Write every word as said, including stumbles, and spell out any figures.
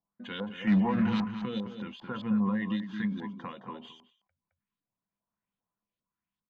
She won her first of seven ladies singles titles.